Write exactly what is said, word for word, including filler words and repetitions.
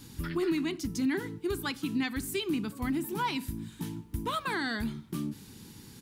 When we went to dinner, it was like he'd never seen me before in his life. Bummer!